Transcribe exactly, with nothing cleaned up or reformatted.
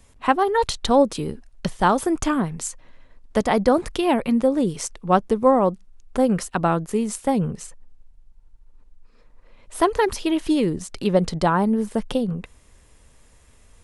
Have I not told you a thousand times that I don't care in the least what the world thinks about these things? Sometimes he refused even to dine with the king.